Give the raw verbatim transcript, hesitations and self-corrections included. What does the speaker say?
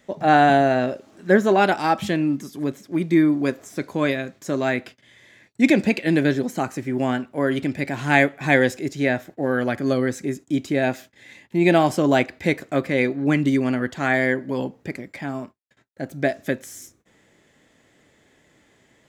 Uh, there's a lot of options with we do with Sequoia to like. You can pick individual stocks if you want, or you can pick a high high risk E T F or like a low risk E T F. And you can also like pick, okay, when do you want to retire? We'll pick an account that's bet fits